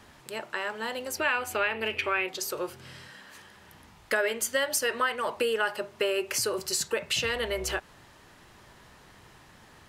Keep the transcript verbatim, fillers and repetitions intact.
Yep, I am learning as well, so I'm going to try and just sort of go into them. So it might not be like a big sort of description and inter